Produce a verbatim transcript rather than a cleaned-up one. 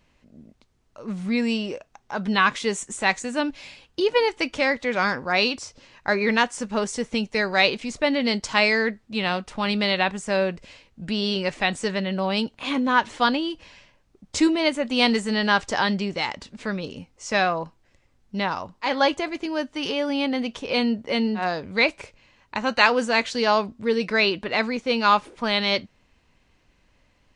really obnoxious sexism, even if the characters aren't right, or you're not supposed to think they're right, if you spend an entire, you know, twenty minute episode being offensive and annoying and not funny, two minutes at the end isn't enough to undo that for me. So, no. I liked everything with the alien and the and, and uh, Rick. I thought that was actually all really great, but everything off planet,